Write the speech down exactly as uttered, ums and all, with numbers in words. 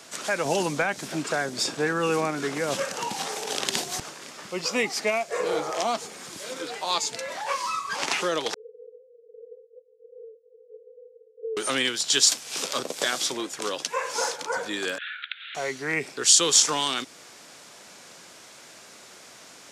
I had to hold them back a few times. They really wanted to go. What'd you think, Scott? It was awesome. It was awesome. Incredible. I mean, it was just an absolute thrill to do that. I agree. They're so strong.